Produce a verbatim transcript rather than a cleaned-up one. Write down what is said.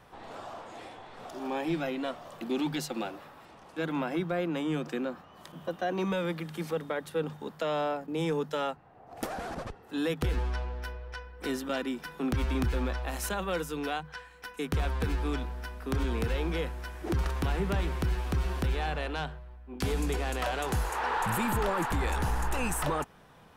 माही भाई ना गुरु के समान है। अगर माही भाई नहीं होते ना, पता नहीं मैं विकेट कीपर बैट्समैन होता नहीं होता। लेकिन इस बारी उनकी टीम पे मैं ऐसा बरसूंगा कि कैप्टन कूल कूल नहीं रहेंगे। माही भाई तैयार है ना? गेम दिखाने आ रहा हूँ। वीवो आई पी एल तेईस मार्च